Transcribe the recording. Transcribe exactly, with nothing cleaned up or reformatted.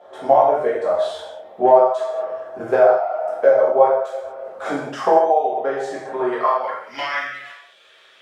motivate us, what that uh, what control basically our mind